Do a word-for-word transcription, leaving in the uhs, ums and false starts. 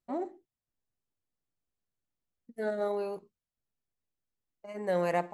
Hum? Não, eu. É, não, era